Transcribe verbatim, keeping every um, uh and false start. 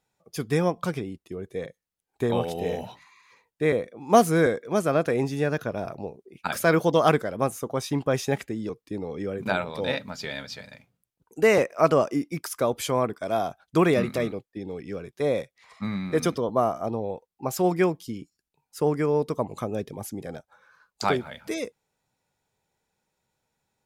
ちょっと電話かけていいって言われて電話来て、でまずまずあなたエンジニアだからもう腐るほどあるから、はい、まずそこは心配しなくていいよっていうのを言われたのと、なるほどね、間違いない間違いない。であとはい、いくつかオプションあるからどれやりたいのっていうのを言われて、うんうん、でちょっとまああの、まあ、創業期創業とかも考えてますみたいなこと言って、はいはいはい、